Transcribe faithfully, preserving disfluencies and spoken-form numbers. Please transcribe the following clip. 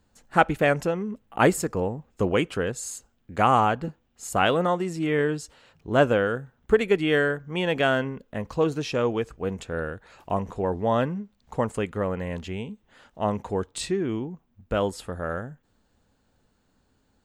Happy Phantom, Icicle, The Waitress, God, Silent All These Years, Leather, Pretty Good Year, Me and a Gun, and close the show with Winter. Encore one, Cornflake Girl and Angie. Encore two, Bells for Her.